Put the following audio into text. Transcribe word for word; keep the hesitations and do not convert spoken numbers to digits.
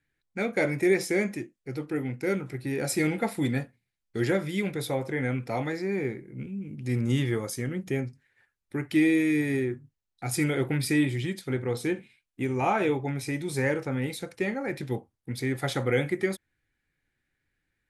Não, cara, interessante. Eu tô perguntando porque, assim, eu nunca fui, né? Eu já vi um pessoal treinando e tal, mas é, hum, de nível, assim, eu não entendo. Porque, assim, eu comecei jiu-jitsu, falei pra você, e lá eu comecei do zero também, só que tem a galera, tipo, eu comecei faixa branca e tem os